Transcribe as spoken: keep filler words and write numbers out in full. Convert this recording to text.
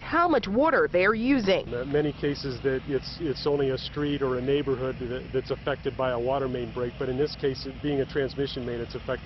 how much water they are using. In many cases that it's it's only a street or a neighborhood that, that's affected by a water main break, but in this case, it being a transmission main, it's affected